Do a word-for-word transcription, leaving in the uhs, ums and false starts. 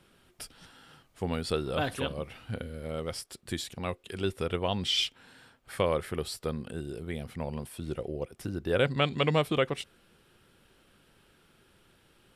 får man ju säga. Verkligen. För eh, västtyskarna, och lite revansch för förlusten i V M-finalen fyra år tidigare. Men, men de här fyra kvarts